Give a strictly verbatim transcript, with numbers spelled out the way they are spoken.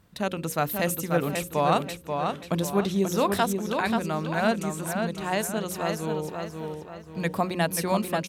hat und das war Festival und Sport. Und das wurde hier so krass gut angenommen, ne? Dieses mit Halster, das war so eine Kombination von